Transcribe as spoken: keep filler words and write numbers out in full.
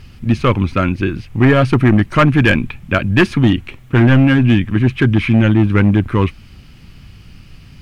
the circumstances, we are supremely confident that this week, preliminary week, which is traditionally when the crows